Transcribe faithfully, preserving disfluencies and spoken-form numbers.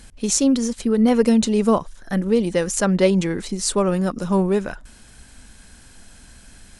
He seemed as if he were never going to leave off, and really there was some danger of his swallowing up the whole river.